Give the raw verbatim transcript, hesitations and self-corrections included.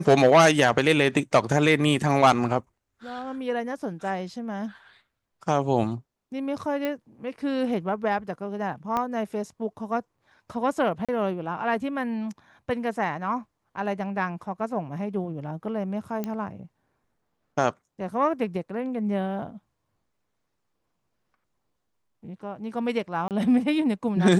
ผมบอกว่าอย่าไปเล่นเลยติ๊กตอกถ้าเล่นนี่ทั้งวันครับแล้วมันมีอะไรน่าสนใจใช่ไหมครับผมนี่ไม่ค่อยได้ไม่คือเห็นว่าแวบๆแต่ก็ได้เพราะใน เฟซบุ๊ก เขาก็เขาก็เสิร์ฟให้เราอยู่แล้วอะไรที่มันเป็นกระแสเนาะอะไรดังๆเขาก็ส่งมาให้ดูอยู่แล้วก็เลยไม่ค่อยเท่าไหร่ครับแต่เขาว่าเด็กๆเล่นกันเยอะนี่ก็นี่ก็ไม่เด็กแล้วเลยไม่ได้อยู่ในกลุ่มนั้น